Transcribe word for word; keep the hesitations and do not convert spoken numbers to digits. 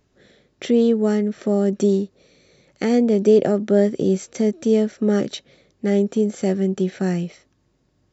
three one four D and the date of birth is thirtieth March nineteen seventy five